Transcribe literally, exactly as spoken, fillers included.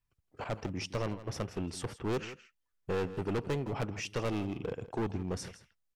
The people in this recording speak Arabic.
حد بيشتغل مثلا في السوفت وير ديفلوبينج وحد بيشتغل كودينج مثلا،